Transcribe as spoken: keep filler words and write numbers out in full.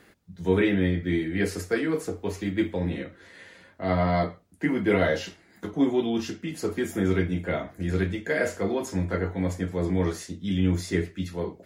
во время еды вес остается, после еды полнею. Ты выбираешь, какую воду лучше пить, соответственно, из родника. Из родника, из колодца, но так как у нас нет возможности или не у всех пить